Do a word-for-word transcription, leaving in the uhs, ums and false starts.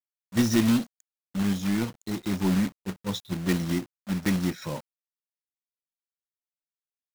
Bezelli mesure et évolue au poste d'ailier ou d'ailier fort.